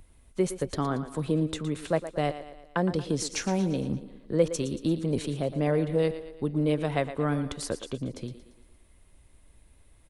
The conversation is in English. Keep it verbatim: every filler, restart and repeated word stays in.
This the time for him to reflect that, under his training, Letty, even if he had married her, would never have grown to such dignity.